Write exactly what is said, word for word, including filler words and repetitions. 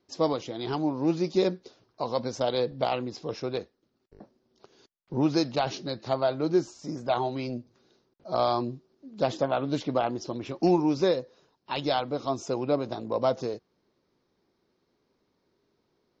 میزوا باشه، یعنی همون روزی که آقا پسر بر میزوا شده، روز جشن تولد سیزدهمین جشن تولدش که بر میزوا میشه، اون روزه اگر بخوان سعودا بدن بابت